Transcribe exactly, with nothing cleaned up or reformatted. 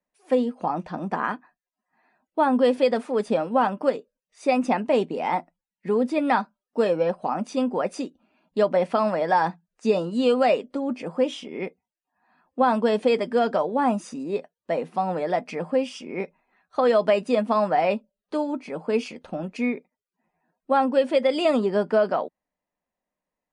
飞黄腾达。万贵妃的父亲万贵先前被贬，如今呢贵为皇亲国戚，又被封为了锦衣卫都指挥使。万贵妃的哥哥万喜被封为了指挥使，后又被晋封为都指挥使同知。万贵妃的另一个哥哥